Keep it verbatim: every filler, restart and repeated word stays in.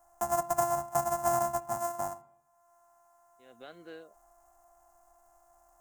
Ya ben de